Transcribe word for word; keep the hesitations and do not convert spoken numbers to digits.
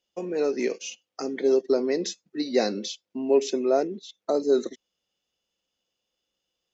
So melodiós, amb redoblaments brillants, molt semblants als dels rossinyol.